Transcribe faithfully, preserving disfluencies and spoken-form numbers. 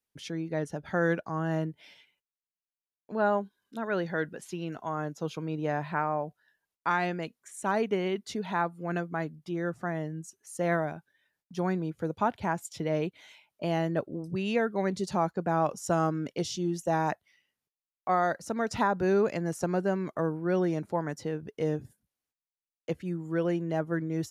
I'm sure you guys have heard on, well, not really heard, but seen on social media how I am excited to have one of my dear friends, Sarah, join me for the podcast today. And we are going to talk about some issues that are, some are taboo, and then some of them are really informative if if you really never knew